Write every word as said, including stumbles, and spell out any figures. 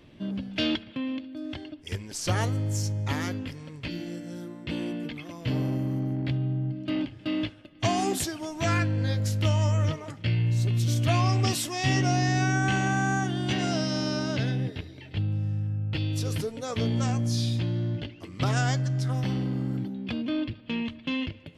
In the silence I can hear them making hard. Oh, she was right next door and I'm such a strong persuader. Just another notch on my guitar.